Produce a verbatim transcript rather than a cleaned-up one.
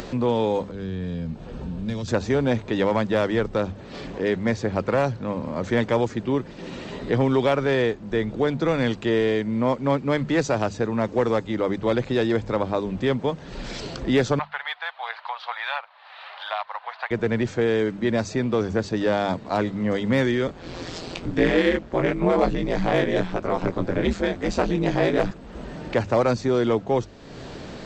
Eh, negociaciones que llevaban ya abiertas eh, meses atrás, ¿no? Al fin y al cabo Fitur es un lugar de, de encuentro en el que no, no, no empiezas a hacer un acuerdo aquí, lo habitual es que ya lleves trabajado un tiempo y eso nos permite pues consolidar la propuesta que Tenerife viene haciendo desde hace ya año y medio de poner nuevas líneas aéreas a trabajar con Tenerife, esas líneas aéreas que hasta ahora han sido de low cost